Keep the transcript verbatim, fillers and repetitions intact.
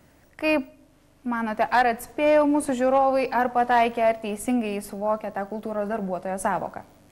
Kaip manote, ar atspėjo mūsų žiūrovai, ar pataikė, ar teisingai suvokia tą kultūros darbuotojo sąvoką?